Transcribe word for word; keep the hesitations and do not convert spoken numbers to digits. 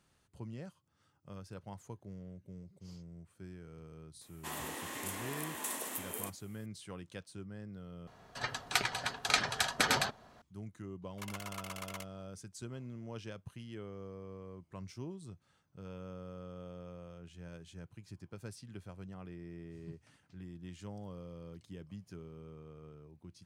première. Euh, c'est la première fois qu'on, qu'on, qu'on fait euh, ce, ce projet. C'est la première semaine sur les quatre semaines. Euh... Donc, euh, bah, on a cette semaine, moi, j'ai appris euh, plein de choses. Euh, j'ai, j'ai appris que c'était pas facile de faire venir les, les, les gens euh, qui habitent euh, au quotidien.